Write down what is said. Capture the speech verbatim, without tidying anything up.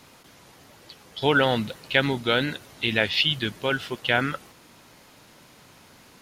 Rolande Camogon est la fille de Paul Faucam.